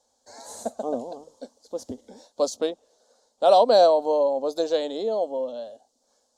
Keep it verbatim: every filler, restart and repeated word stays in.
Ah non, hein. C'est pas si pire. Pas si pire. Alors, mais on va, on va se déjeuner, on va... Euh...